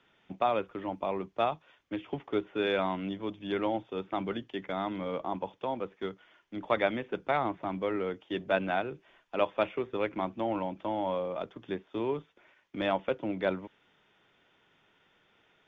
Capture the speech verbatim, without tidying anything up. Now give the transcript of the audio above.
parle, est-ce que j'en parle pas? Mais je trouve que c'est un niveau de violence symbolique qui est quand même euh, important parce que une croix gammée, c'est pas un symbole qui est banal. Alors facho, c'est vrai que maintenant on l'entend euh, à toutes les sauces, mais en fait on galvaudge